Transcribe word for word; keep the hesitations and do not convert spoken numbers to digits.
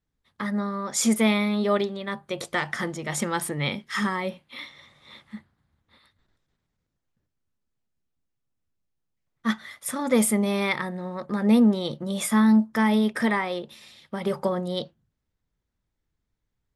あの、自然寄りになってきた感じがしますね。はい。あ、そうですね。あの、まあ、年にに、さんかいくらいは旅行に